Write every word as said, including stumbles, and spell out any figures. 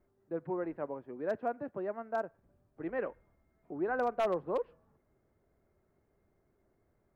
del pulverizador, porque si lo hubiera hecho antes podía mandar, primero, hubiera levantado los dos